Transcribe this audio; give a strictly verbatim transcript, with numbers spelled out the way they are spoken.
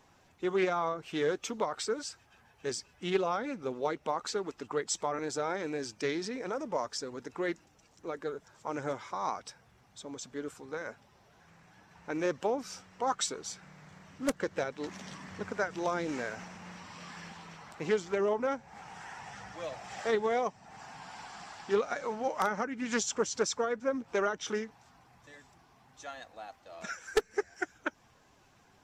Here we are here, two boxers. There's Eli, the white boxer with the great spot on his eye, and there's Daisy, another boxer with the great, like a, on her heart. It's almost beautiful there. And they're both boxers. Look at that, look at that line there. And here's their owner. Will. Hey, Will. You, uh, how did you just describe them? They're actually... They're giant lap dogs.